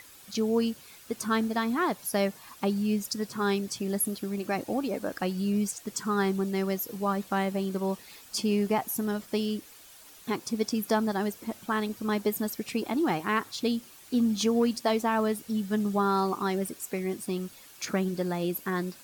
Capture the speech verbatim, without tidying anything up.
enjoy the time that I had. So I used the time to listen to a really great audiobook. I used the time when there was Wi-Fi available to get some of the activities done that I was p- planning for my business retreat anyway. I actually enjoyed those hours even while I was experiencing train delays and